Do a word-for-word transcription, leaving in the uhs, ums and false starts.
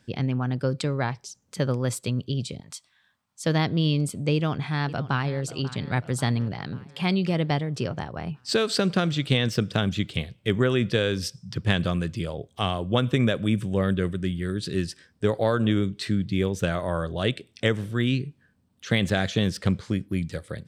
and they want to go direct to the listing agent. So that means they don't have a buyer's agent representing them. Can you get a better deal that way? So sometimes you can, sometimes you can't. It really does depend on the deal. Uh, one thing that we've learned over the years is there are no two deals that are alike. Every transaction is completely different.